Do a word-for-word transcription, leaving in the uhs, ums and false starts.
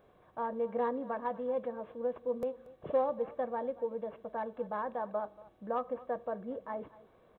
निगरानी बढ़ा दी है, जहां सूरजपुर में सौ बिस्तर वाले कोविड अस्पताल के बाद अब ब्लॉक स्तर पर भी